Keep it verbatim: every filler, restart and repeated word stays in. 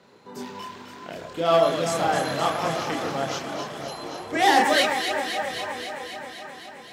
Alright, go this side, not concentrate too much. But yeah, it's like